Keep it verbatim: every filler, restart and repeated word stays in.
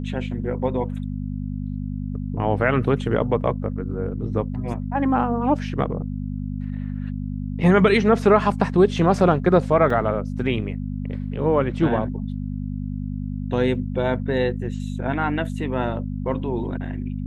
مش عشان بيقبضوا اكتر. ما هو فعلا تويتش بيقبض اكتر بال- بالظبط، بس اه. يعني ما اعرفش ما بقى. يعني ما بلاقيش نفسي رايح افتح تويتش مثلا كده اتفرج على ستريم يعني, يعني هو اليوتيوب على طول. فاهم. طيب، ب- بتس... انا عن نفسي ب... برضو يعني